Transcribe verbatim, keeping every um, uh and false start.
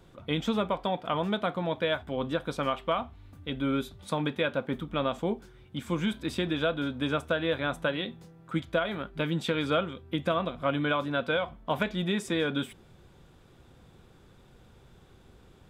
Et une chose importante, avant de mettre un commentaire pour dire que ça marche pas, et de s'embêter à taper tout plein d'infos, il faut juste essayer déjà de désinstaller et réinstaller QuickTime, DaVinci Resolve, éteindre, rallumer l'ordinateur. En fait, l'idée c'est de